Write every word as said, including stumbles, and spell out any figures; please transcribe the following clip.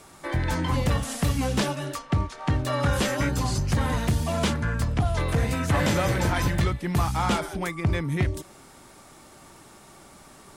I'm loving how you look in my eyes, swinging them hips.